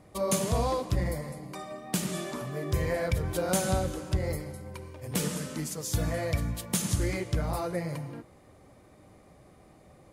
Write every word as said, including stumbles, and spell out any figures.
Oh, again, I may never love again, and it would be so sad, sweet darling.